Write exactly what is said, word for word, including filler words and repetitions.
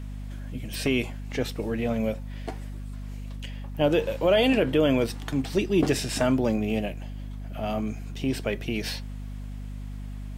you can see just what we're dealing with. Now, the, what I ended up doing was completely disassembling the unit, um, piece by piece.